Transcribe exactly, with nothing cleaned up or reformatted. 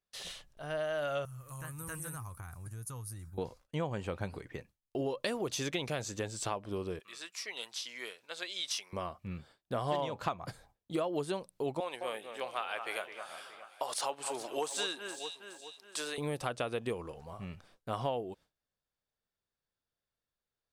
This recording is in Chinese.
呃，但但真的好看，我觉得咒是一部，我因为我很喜欢看鬼片。我哎、欸，我其实跟你看的时间是差不多的，也是去年七月，那时候疫情嘛，嗯，然后你有看吗？有啊，我是用我跟我女朋友用她 iPad 看，哦，超不舒服。我是我是就是因为她家在六楼嘛，嗯，然后我